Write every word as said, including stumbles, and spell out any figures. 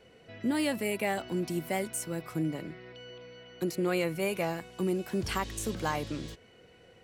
Neue Wege, um die Welt zu erkunden. Und neue Wege, um in Kontakt zu bleiben.